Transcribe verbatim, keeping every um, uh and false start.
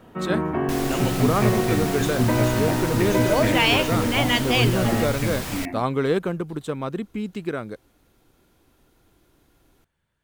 நம்ம புராண புத்தகங்கள்ல ஏற்கனவே இருக்கிற தாங்களே கண்டுபிடிச்ச மாதிரி பீத்திக்கிறாங்க.